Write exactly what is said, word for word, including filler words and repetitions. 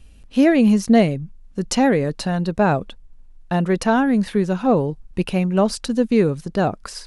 Hearing his name, the terrier turned about, and retiring through the hole, became lost to the view of the ducks.